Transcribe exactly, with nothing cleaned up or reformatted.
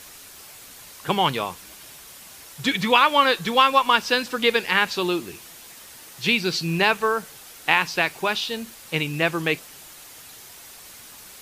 Come on, y'all. Do, do I want to, do I want my sins forgiven? Absolutely. Jesus never asked that question, and he never makes